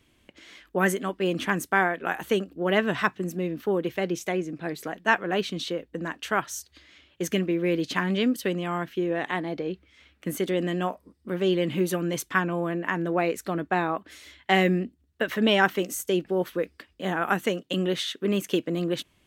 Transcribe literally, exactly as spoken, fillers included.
why is it not being transparent? Like, I think whatever happens moving forward, if Eddie stays in post, like that relationship and that trust is going to be really challenging between the R F U and Eddie, considering they're not revealing who's on this panel and, and the way it's gone about. Um, but for me, I think Steve Borthwick, you know, I think English, we need to keep an English